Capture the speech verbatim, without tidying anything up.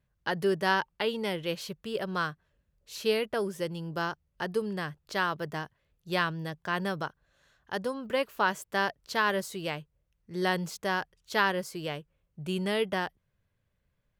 ꯑꯗꯨꯗ ꯑꯩꯅ ꯔꯦꯁꯤꯄꯤ ꯑꯃ ꯁ꯭ꯌꯔ ꯇꯧꯖꯅꯤꯡꯕ, ꯑꯗꯨꯝꯅ ꯆꯥꯕꯗ ꯌꯥꯝꯅ ꯀꯥꯟꯅꯕ, ꯑꯗꯨꯝ ꯕ꯭ꯔꯦꯛꯐꯥꯁꯇ ꯆꯥꯔꯁꯨ ꯌꯥꯏ, ꯂꯟꯁꯇ ꯆꯥꯔꯁꯨ ꯌꯥꯏ, ꯗꯤꯅꯔꯗ